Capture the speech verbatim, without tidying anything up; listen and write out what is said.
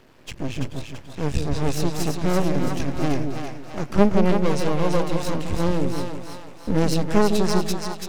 Tipo, I six pounds today, accompanied by some relatives and friends, and as he coaches it